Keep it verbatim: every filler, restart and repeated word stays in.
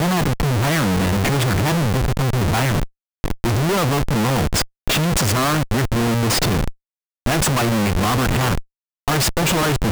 One out of ten hiring managers are having difficulty hiring. If you have open roles, chances are you're doing this too. That's why you need Robert Half. Our specialized